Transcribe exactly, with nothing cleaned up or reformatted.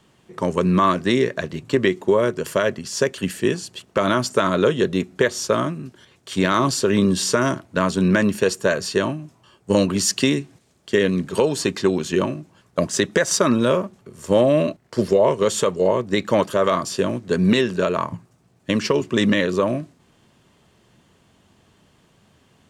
qu'on va demander à des Québécois de faire des sacrifices, puis que pendant ce temps-là, il y a des personnes qui, en se réunissant dans une manifestation, vont risquer qu'il y ait une grosse éclosion. Donc, ces personnes-là vont pouvoir recevoir des contraventions de mille dollars. Même chose pour les maisons.